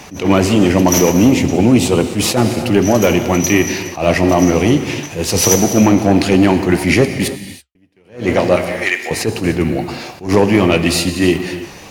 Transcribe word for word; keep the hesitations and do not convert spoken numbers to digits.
Thomasine et Jean-Marc Dorminche, pour nous, il serait plus simple tous les mois d'aller pointer à la gendarmerie. Ça serait beaucoup moins contraignant que le FIGEC, puisqu'il éviterait les gardes à vue et les procès tous les deux mois. Aujourd'hui, on a décidé